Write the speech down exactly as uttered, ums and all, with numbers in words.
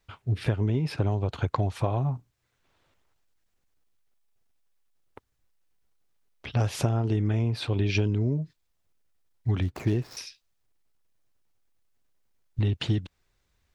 ou fermé selon votre confort, plaçant les mains sur les genoux ou les cuisses, les pieds